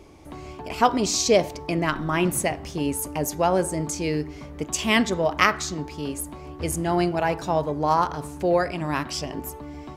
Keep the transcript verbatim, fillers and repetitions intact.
It helped me shift in that mindset piece as well as into the tangible action piece is knowing what I call the law of four interactions.